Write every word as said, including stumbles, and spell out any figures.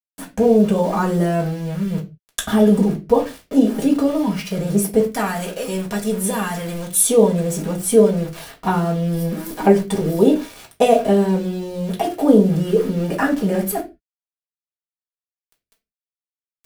appunto al, al gruppo di riconoscere, rispettare e empatizzare le emozioni, le situazioni um, altrui e, um, e quindi anche grazie a